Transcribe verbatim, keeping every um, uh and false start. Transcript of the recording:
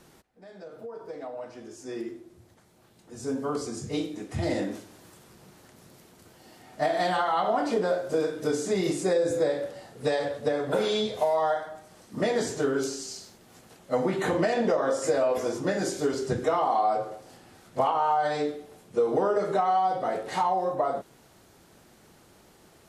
And then the fourth thing I want you to see is in verses eight to ten. And, and I, I want you to, to, to see, he says that, that, that we are ministers, and we commend ourselves as ministers to God by the Word of God, by power, by